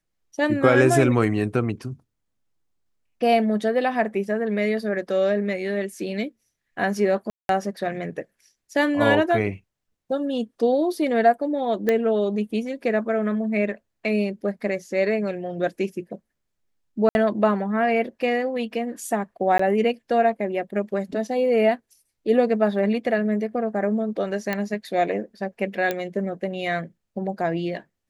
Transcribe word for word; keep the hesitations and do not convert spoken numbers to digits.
O sea, ¿Y no cuál me es el imagino movimiento Me Too? que muchas de las artistas del medio, sobre todo del medio del cine, han sido acosadas sexualmente. O sea, no era Ok, tanto Me Too, sino era como de lo difícil que era para una mujer eh, pues crecer en el mundo artístico. Bueno, vamos a ver que The Weeknd sacó a la directora que había propuesto esa idea y lo que pasó es literalmente colocar un montón de escenas sexuales, o sea, que realmente no tenían como cabida.